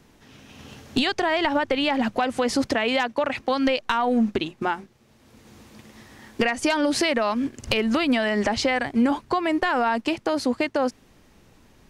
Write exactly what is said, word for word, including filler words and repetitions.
Y otra de las baterías, la cual fue sustraída, corresponde a un prisma. Gracián Lucero, el dueño del taller, nos comentaba que estos sujetos